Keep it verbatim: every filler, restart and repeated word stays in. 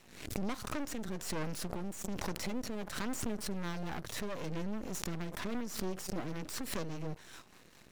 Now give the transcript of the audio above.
Die Machtkonzentration zugunsten potenter transnationaler AkteurInnen ist dabei keineswegs nur eine zufällige